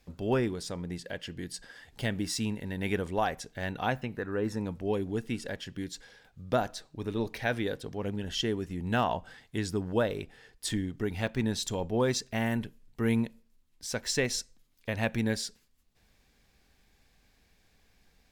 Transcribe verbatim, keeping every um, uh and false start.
A boy with some of these attributes can be seen in a negative light. And I think that raising a boy with these attributes, but with a little caveat of what I'm going to share with you now, is the way to bring happiness to our boys and bring success and happiness